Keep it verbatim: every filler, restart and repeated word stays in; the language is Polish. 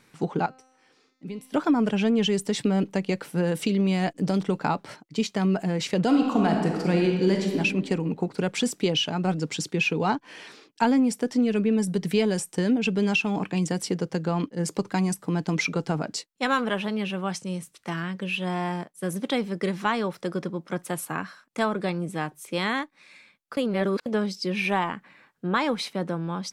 dwóch lat. Więc trochę mam wrażenie, że jesteśmy, tak jak w filmie Don't Look Up, gdzieś tam świadomi komety, która leci w naszym kierunku, która przyspiesza, bardzo przyspieszyła, ale niestety nie robimy zbyt wiele z tym, żeby naszą organizację do tego spotkania z kometą przygotować. Ja mam wrażenie, że właśnie jest tak, że zazwyczaj wygrywają w tego typu procesach te organizacje, dość, że mają świadomość,